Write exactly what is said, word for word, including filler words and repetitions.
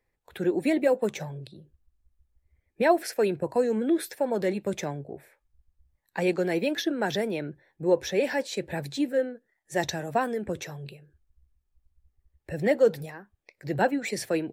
który uwielbiał pociągi. Miał w swoim pokoju mnóstwo modeli pociągów, a jego największym marzeniem było przejechać się prawdziwym, zaczarowanym pociągiem. Pewnego dnia, gdy bawił się swoim